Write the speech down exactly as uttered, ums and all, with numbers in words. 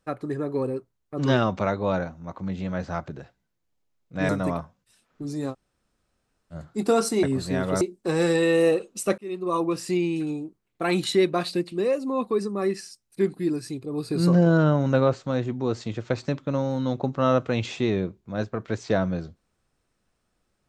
rápido mesmo agora, à noite. Não, para agora, uma comidinha mais rápida. Né, Não, não, tem que ó. cozinhar. Ah, Então, assim, é vai isso. cozinhar agora? É, você tá querendo algo assim pra encher bastante mesmo ou uma coisa mais tranquila, assim, pra você só? Não, um negócio mais de boa, assim. Já faz tempo que eu não, não compro nada pra encher, mais pra apreciar mesmo.